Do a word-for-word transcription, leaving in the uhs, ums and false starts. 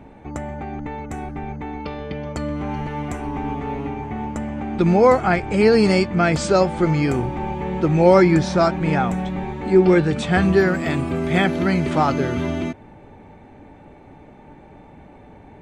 The more I alienate myself from you, the more you sought me out. You were the tender and pampering father